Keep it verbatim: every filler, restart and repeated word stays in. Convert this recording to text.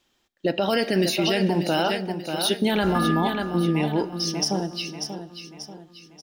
La parole est à Monsieur Jacques Bompard pour soutenir l'amendement numéro cinq cent vingt-huit.